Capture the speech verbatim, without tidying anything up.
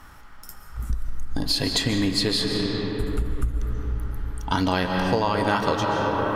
let's say two meters, and I apply that.